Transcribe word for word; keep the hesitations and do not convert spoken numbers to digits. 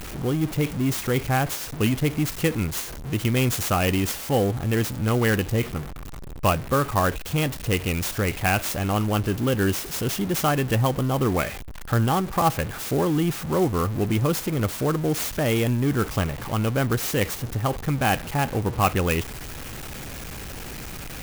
Will you take these stray cats? Will you take these kittens? The Humane Society is full, and there's nowhere to take them. But Burkhardt can't take in stray cats and unwanted litters, so she decided to help another way. Her nonprofit, Four Leaf Rover, will be hosting an affordable spay and neuter clinic on November sixth to help combat cat overpopulation.